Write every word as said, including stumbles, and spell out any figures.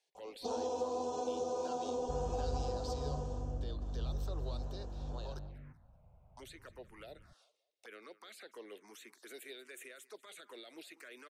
Colside, nadie, nadie ha sido... Te, te lanzo el guante por música popular, pero no pasa con los músicos. Es decir, él decía, esto pasa con la música y no